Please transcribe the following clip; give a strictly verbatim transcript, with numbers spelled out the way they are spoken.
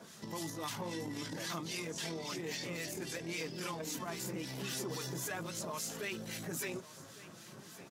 Rosa home, I'm airborne, heir to the air throne. Take heed to what this avatar state, cause ain't